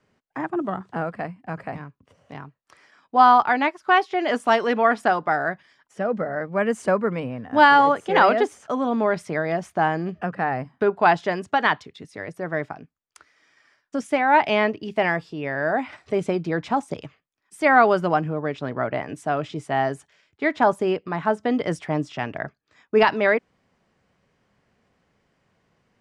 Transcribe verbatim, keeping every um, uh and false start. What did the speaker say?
I have on a bra. Oh, okay. Okay. Yeah. Yeah. Well, our next question is slightly more sober. Sober? What does sober mean? Well, you know, just a little more serious than okay. boob questions, but not too, too serious. They're very fun. So Sarah and Ethan are here. They say, Dear Chelsea. Sarah was the one who originally wrote in. So she says, Dear Chelsea, my husband is transgender. We got married